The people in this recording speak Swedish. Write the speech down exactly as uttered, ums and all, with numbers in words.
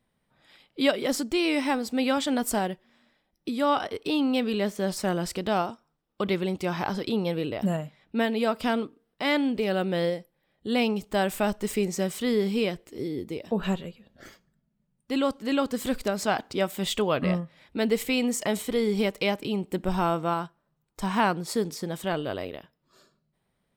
Jag, alltså det är ju hemskt, men jag känner att så här, jag, ingen vill att deras föräldrar ska dö. Och det vill inte jag, alltså ingen vill det. Nej. Men jag kan, en del av mig längtar för att det finns en frihet i det. Åh oh, herregud. Det låter, det låter fruktansvärt, jag förstår det. Mm. Men det finns en frihet i att inte behöva ta hänsyn till sina föräldrar längre.